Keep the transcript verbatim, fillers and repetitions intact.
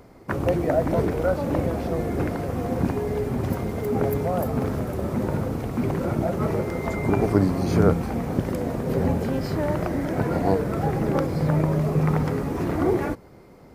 Maybe I got the rest of the show. Voor die t-shirt. Voor die t-shirt?